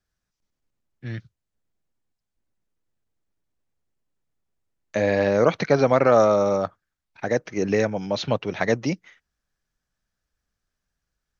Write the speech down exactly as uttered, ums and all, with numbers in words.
مم. آه رحت كذا مرة، حاجات اللي هي مصمت والحاجات دي.